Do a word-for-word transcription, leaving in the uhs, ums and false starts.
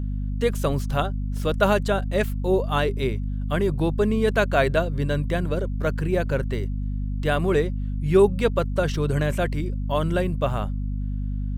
प्रत्येक संस्था स्वतःच्या एफओआयए आणि गोपनीयता कायदा विनंत्यांवर प्रक्रिया करते, त्यामुळे योग्य पत्ता शोधण्यासाठी ऑनलाइन पहा.